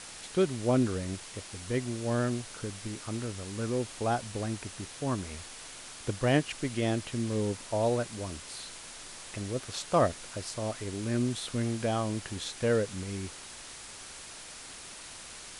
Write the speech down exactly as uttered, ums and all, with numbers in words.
stood wondering if the big worm could be under the little flat blanket before me. The branch began to move all at once, and with a start I saw a limb swing down to stare at me